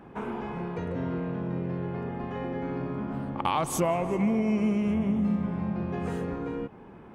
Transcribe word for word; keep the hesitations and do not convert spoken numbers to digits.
I saw the moon